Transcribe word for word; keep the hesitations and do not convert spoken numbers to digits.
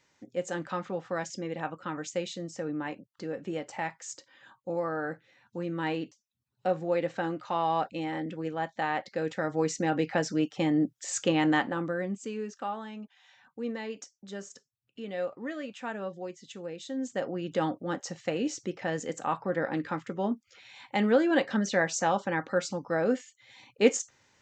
it's uncomfortable for us maybe to have a conversation, so we might do it via text, or we might avoid a phone call and we let that go to our voicemail because we can scan that number and see who's calling. We might just, you know, really try to avoid situations that we don't want to face because it's awkward or uncomfortable. And really, when it comes to ourself and our personal growth, it's